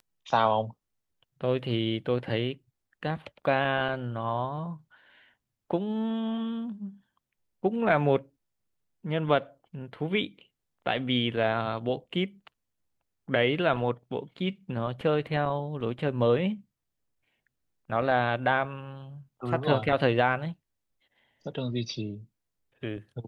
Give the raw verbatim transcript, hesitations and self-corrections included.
Sao không? Tôi thì tôi thấy Kafka nó cũng cũng là một nhân vật thú vị, tại vì là bộ kit đấy là một bộ kit nó chơi theo lối chơi mới, nó là đam Ừ, sát đúng thương rồi. theo thời gian ấy. Rất thường duy trì. Ừ.